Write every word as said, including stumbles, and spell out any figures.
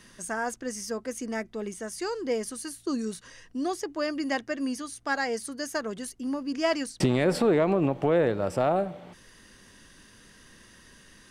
Casadas precisó que sin actualización de esos estudios no se pueden brindar permisos para estos desarrollos inmobiliarios. Sin eso, digamos, no puede la S A D